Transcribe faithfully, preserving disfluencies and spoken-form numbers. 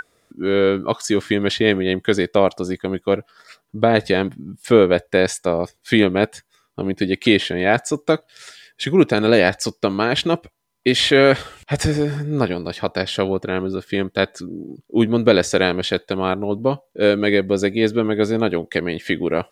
ö, akciófilmes élményeim közé tartozik, amikor bátyám fölvette ezt a filmet, amit ugye későn játszottak, és akkor utána lejátszottam másnap, és ö, hát nagyon nagy hatással volt rám ez a film, tehát úgymond beleszerelmesedtem Arnoldba, ö, meg ebbe az egészbe, meg azért nagyon kemény figura.